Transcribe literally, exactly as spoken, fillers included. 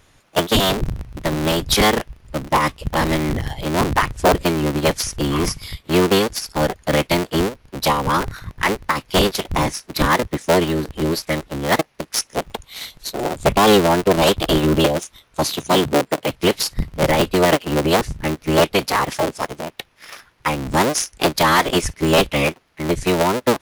Again, the major back, I mean, uh, you know, backfork in U D Fs is U D Fs are written in Java and packaged as jar before you use them in your script. So, if at all you want to write a U D F, first of all go to Eclipse, write your U D F and create a jar file for that. And once a jar is created, and if you want to